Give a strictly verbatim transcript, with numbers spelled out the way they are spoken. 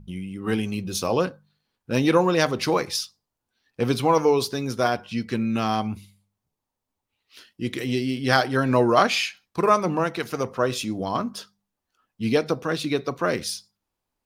you, you really need to sell it, then you don't really have a choice. If it's one of those things that you can, um, you, you, you ha- you're in no rush, put it on the market for the price you want. You get the price, you get the price.